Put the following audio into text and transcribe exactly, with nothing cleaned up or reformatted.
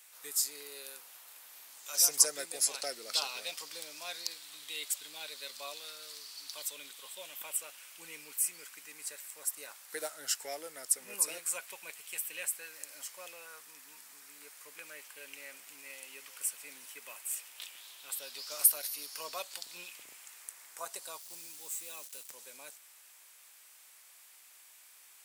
Deci simțeai mai confortabil așa. Da, aveam probleme mari de exprimare verbală în fața unui microfon, în fața unei mulțimi, cât de mici ar fi fost ea. Păi da, în școală n-ați învățat? Nu, exact, tocmai că chestiile astea în școală, e, problema e că ne, ne educă să fim inhibați. Asta, adică asta ar fi, probabil, poate că acum o fi altă problemă.